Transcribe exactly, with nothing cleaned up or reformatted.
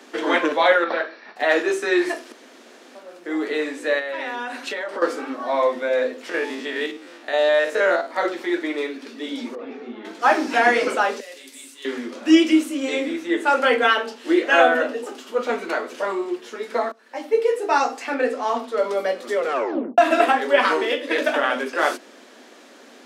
Who went viral there. Uh, this is who is uh, chairperson of uh, Trinity T V. Uh, Sarah, how do you feel being in the D C U? I'm very excited. The D C U. Sounds very grand. We um, are. What, what time is it now? It's about three o'clock. I think it's about ten minutes after when we were meant to be on. We're happy. It's grand. It's grand.